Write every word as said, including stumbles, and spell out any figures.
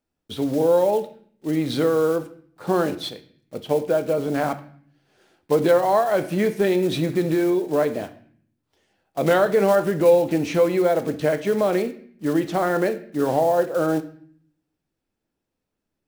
It's the world reserve currency. Let's hope that doesn't happen. But there are a few things you can do right now. American Hartford Gold can show you how to protect your money, your retirement, your hard-earned